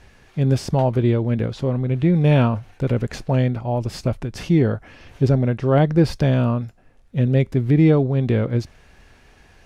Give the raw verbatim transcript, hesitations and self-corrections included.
in this small video window. So what I'm going to do now that I've explained all the stuff that's here is I'm going to drag this down and make the video window as